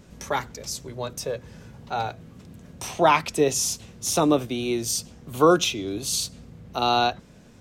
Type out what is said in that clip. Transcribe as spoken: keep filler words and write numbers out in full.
practice. We want to uh, practice some of these virtues uh,